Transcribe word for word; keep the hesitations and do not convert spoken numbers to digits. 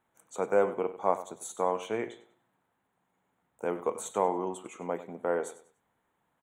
So there we've got a path to the style sheet. There we've got the style rules which we're making the various